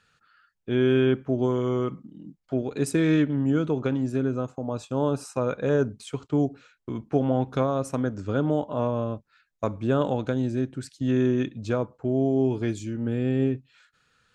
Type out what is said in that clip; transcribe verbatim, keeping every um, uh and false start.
Et pour, euh, pour essayer mieux d'organiser les informations, ça aide surtout, euh, pour mon cas, ça m'aide vraiment à, à bien organiser tout ce qui est diapo, résumé,